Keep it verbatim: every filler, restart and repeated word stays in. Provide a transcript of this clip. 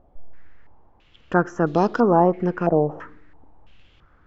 как собака лает на коров.